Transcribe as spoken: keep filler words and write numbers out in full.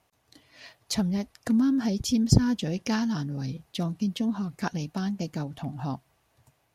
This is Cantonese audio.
尋日咁啱喺尖沙咀嘉蘭圍撞見中學隔離班嘅舊同學